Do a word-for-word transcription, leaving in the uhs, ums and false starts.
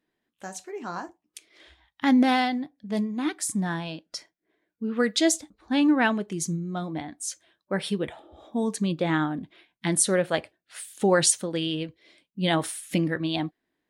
That's pretty hot. And then the next night, we were just playing around with these moments where he would hold me down and sort of like forcefully, you know, finger me. And